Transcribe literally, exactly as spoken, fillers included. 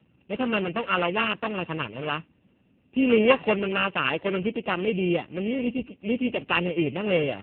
แล้วทำไมมันต้องอาละวาดต้องอะไรขนาดนั้นวะที่รู้ว่าคนมันมาสายคนมันพฤติกรรมไม่ดีอ่ะมันไม่มีวิธีวิธีจัดการอย่างอื่นนั่งเลยอ่ะ